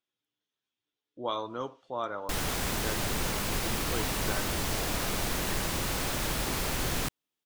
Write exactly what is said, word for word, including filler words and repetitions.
While no plot elements are connected, the gameplay is exactly the same.